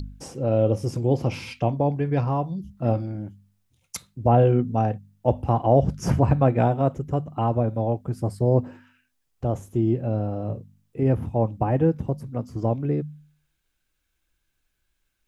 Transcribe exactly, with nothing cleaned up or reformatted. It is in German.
Äh, das ist ein großer Stammbaum, den wir haben, ähm, weil mein Opa auch zweimal geheiratet hat, aber in Marokko ist das so, dass die äh, Ehefrauen beide trotzdem dann zusammenleben.